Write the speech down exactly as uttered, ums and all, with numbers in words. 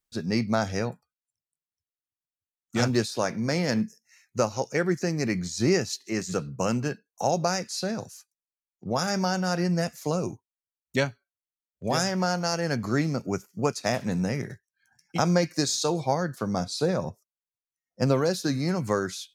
that need my help. Yeah. I'm just like, man, the whole, everything that exists is abundant all by itself. Why am I not in that flow? Yeah. Why yeah. am I not in agreement with what's happening there? I make this so hard for myself, and the rest of the universe